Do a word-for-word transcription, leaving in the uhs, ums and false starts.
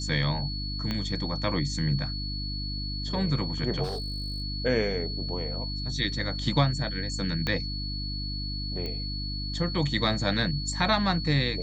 있어요. 근무 제도가 따로 있습니다. 처음 네. 그게 들어보셨죠? 뭐, 예, 그 뭐예요? 사실 제가 기관사를 했었는데 네. 철도 기관사는 사람한테 네.